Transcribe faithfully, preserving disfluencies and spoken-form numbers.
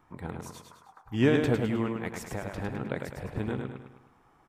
kannst. Wir interviewen Experten und Expertinnen